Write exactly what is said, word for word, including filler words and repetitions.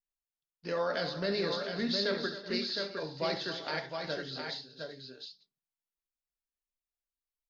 There are as many as three separate states of Vickers Act that exist.